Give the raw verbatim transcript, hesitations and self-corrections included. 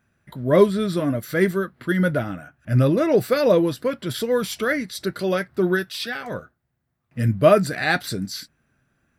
roses on a favorite prima donna, and the little fellow was put to sore straits to collect the rich shower. In Bud's absence,